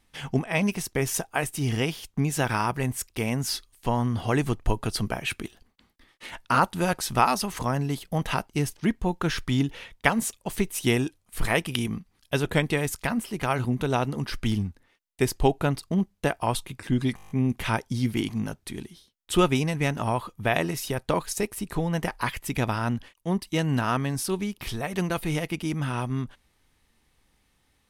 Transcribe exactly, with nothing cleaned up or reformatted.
Um einiges besser als die recht miserablen Scans von Hollywood Poker zum Beispiel. Artworks war so freundlich und hat ihr Strip-Poker-Spiel ganz offiziell freigegeben. Also könnt ihr es ganz legal runterladen und spielen. Des Pokerns und der ausgeklügelten K I wegen natürlich. Zu erwähnen wären auch, weil es ja doch sechs Ikonen der achtziger waren und ihren Namen sowie Kleidung dafür hergegeben haben,